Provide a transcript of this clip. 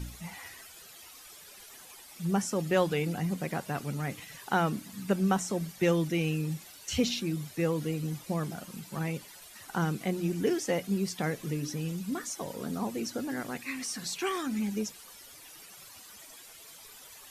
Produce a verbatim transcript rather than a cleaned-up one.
muscle building, I hope I got that one right, um, the muscle building, tissue building hormone, right? Um, and you lose it and you start losing muscle. And all these women are like, I was so strong. I had these.